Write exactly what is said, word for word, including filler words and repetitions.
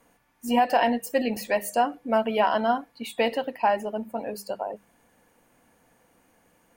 Sie hatte eine Zwillingsschwester, Maria Anna, die spätere Kaiserin von Österreich.